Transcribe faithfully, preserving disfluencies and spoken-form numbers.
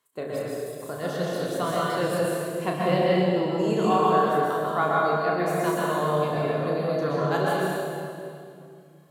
There's clinicians or scientists have been the lead authors on probably every seminal, you know, New England Journal of Medicine